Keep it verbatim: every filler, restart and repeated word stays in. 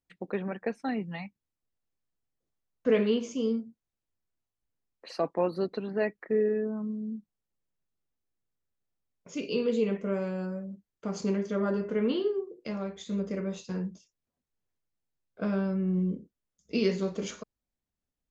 poucas marcações, não é? Para mim, sim. Só para os outros é que. hum, Sim, imagina, para, para a senhora que trabalha para mim, ela costuma ter bastante. Ahm, e as outras,